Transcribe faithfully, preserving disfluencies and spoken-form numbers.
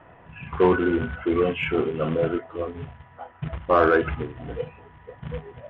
Broadly influential in American far-right movements.